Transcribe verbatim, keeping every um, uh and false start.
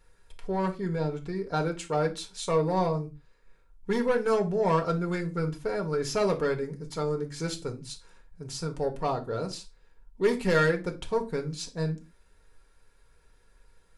poor humanity at its rights so long. We were no more a New England family celebrating its own existence and simple progress. We carried the tokens and